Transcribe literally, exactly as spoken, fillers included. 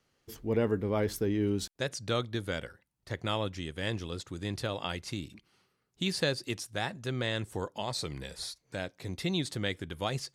whatever device they use. That's Doug DeVetter, technology evangelist with Intel I T. He says it's that demand for awesomeness that continues to make the device